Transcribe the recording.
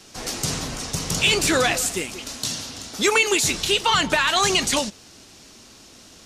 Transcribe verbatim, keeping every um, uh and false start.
Interesting! You mean we should keep on battling until...